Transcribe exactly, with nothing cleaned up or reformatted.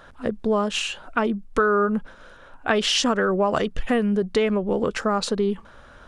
I blush, I burn, I shudder while I pen the damnable atrocity.